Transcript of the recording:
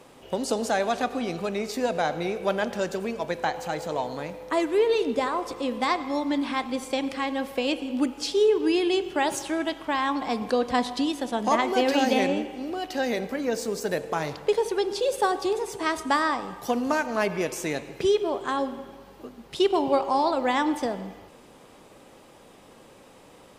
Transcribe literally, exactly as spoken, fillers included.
ผมสงสัยว่าถ้าผู้หญิงคนนี้เชื่อแบบนี้วันนั้นเธอจะวิ่งออกไปแตะชัยฉลองไหม I really doubt if that woman had the same kind of faith would she really press through the crowd and go touch Jesus on that very day เมื่อเธอเห็นพระเยซูเสด็จไป Because when she saw Jesus pass by คนมากมายเบียดเสียด People are people were all around him